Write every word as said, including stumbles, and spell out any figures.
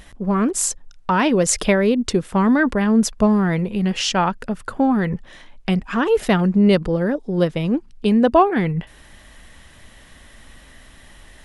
Once, I was carried to Farmer Brown's barn in a shock of corn, and I found Nibbler living in the barn.